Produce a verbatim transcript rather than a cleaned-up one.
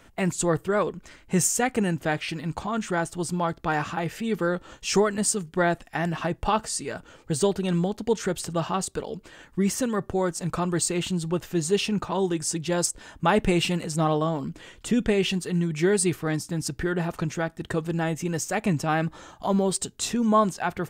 and sore throat. His second infection, in contrast, was marked by a high fever, shortness of breath, and hypoxia, resulting in multiple trips to the hospital. Recent reports and conversations with physician colleagues suggest my patient is not alone. Two patients in New Jersey, for instance, appear to have contracted COVID nineteen a second time almost two months after